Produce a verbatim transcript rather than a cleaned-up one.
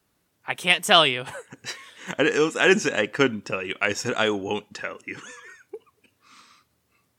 I can't tell you. I, it was, I didn't say I couldn't tell you. I said I won't tell you.